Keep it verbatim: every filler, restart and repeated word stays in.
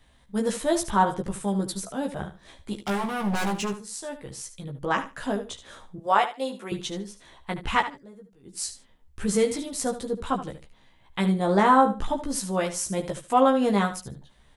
When the first part of the performance was over, the owner and manager of the circus, in a black coat, white knee breeches, and patent leather boots, presented himself to the public, and in a loud, pompous voice made the following announcement: